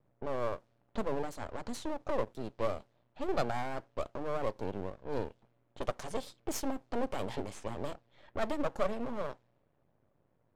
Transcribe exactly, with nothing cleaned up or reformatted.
もう多分皆さん私の声を聞いて変だなーって思われているようにちょっと風邪ひいてしまったみたいなんですよね。まあでもこれも